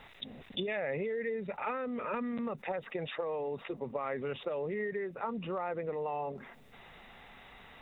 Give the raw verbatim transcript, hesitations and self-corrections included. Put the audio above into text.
Yeah, here it is. I'm I'm a pest control supervisor, so here it is. I'm driving along.